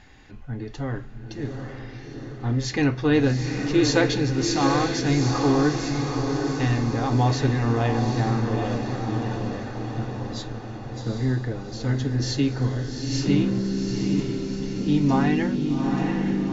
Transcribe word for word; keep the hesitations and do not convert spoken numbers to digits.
on guitar too. I'm just going to play the two sections of the song, saying the chords, and uh, I'm also going to write them down below. So, so here it goes. It starts with a C chord. C, E minor,